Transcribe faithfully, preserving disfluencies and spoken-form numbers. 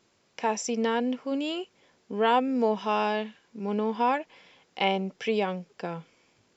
Kasinadhuni Ram Manohar and Priyanka